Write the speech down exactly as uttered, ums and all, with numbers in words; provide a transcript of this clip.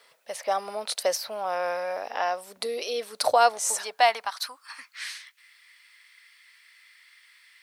Parce qu'à un moment, de toute façon, euh, à vous deux et vous trois, vous ne pouviez pas aller partout.